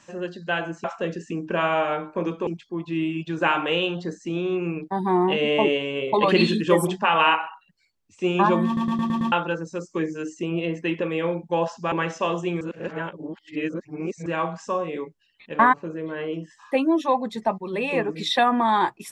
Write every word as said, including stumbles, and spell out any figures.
essas atividades, assim, bastante, assim, pra quando eu tô, tipo, de, de usar a mente, assim, Aham. é, aquele Coloridas, jogo de assim. palavras, sim, jogo de Ah, palavras, essas coisas, assim, esse daí também eu gosto mais sozinho, né? O português, assim, isso é algo só eu. É ah, algo fazer mais tem um jogo de tabuleiro que sozinho. chama